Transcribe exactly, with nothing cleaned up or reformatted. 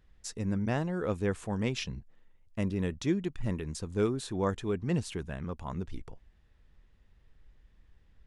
in the manner of their formation, and in a due dependence of those who are to administer them upon the people.